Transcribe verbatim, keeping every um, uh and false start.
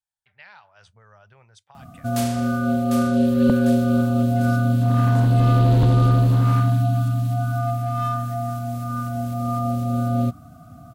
Now, as we're uh, doing this podcast.